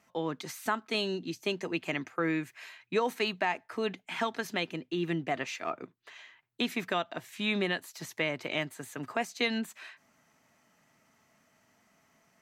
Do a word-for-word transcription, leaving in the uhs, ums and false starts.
or just something you think that we can improve, your feedback could help us make an even better show. If you've got a few minutes to spare to answer some questions,